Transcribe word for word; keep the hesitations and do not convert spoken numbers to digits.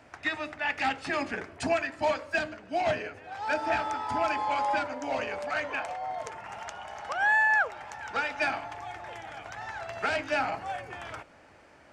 Give us back our children, twenty-four seven warriors. Let's have some twenty-four seven warriors right now. Right now. Right now.